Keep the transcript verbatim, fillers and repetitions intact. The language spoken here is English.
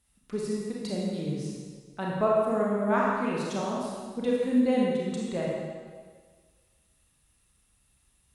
prison for ten years, and but for a miraculous chance would have condemned you to death.